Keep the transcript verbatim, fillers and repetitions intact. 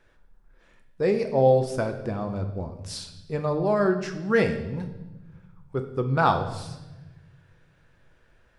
They all sat down at once in a large ring with the mouse